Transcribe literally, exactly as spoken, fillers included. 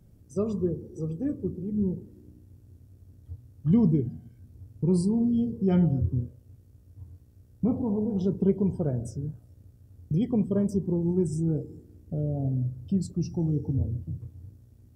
Завжди, завжди потрібні люди розумні і амбітні. Ми провели вже три конференції. Дві конференції провели з е, Київською школою економіки.